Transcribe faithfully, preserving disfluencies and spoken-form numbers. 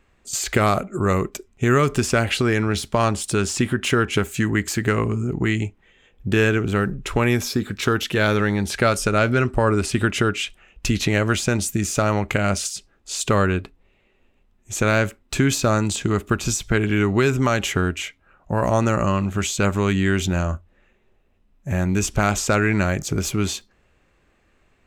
Scott wrote. He wrote this actually in response to Secret Church a few weeks ago that we did. It was our twentieth Secret Church gathering, and Scott said, I've been a part of the Secret Church teaching ever since these simulcasts started. He said, I have two sons who have participated either with my church or on their own for several years now. And this past Saturday night, so this was